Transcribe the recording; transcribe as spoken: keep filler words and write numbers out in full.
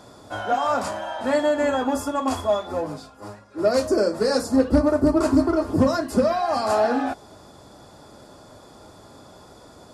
Ja, nee, nee, nee, da musst du noch mal fragen, glaube ich. Leute, wer ist hier? Primetime!